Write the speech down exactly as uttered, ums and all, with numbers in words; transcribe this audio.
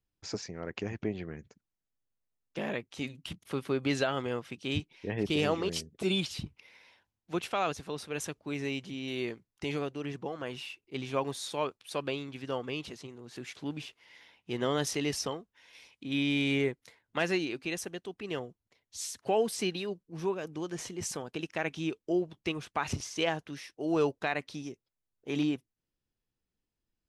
Nossa senhora, que arrependimento. Cara, que, que foi, foi bizarro mesmo. Eu Fiquei, Que fiquei realmente arrependimento. triste. Vou te falar, você falou sobre essa coisa aí de tem jogadores bons, mas eles jogam só, só bem individualmente, assim, nos seus clubes e não na seleção. E mas aí, eu queria saber a tua opinião. S- Qual seria o o jogador da seleção? Aquele cara que ou tem os passes certos, ou é o cara que ele